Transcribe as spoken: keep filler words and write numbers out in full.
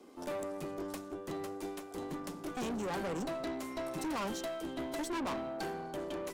And you are ready to launch your snowball.